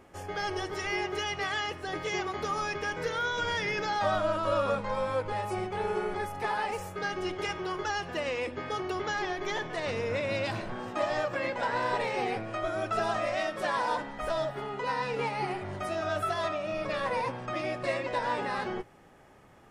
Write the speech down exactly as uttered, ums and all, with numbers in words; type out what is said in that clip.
มันจะจีบใจไหนสักทีมองตัวจะดูอะไรบ้างแต่ที่ดู the skies มันจะเก็บตัวมาเตะมองตัวมาเก็บเตะ everybody put your hands up そこが yeah 翼になれ見てみたいな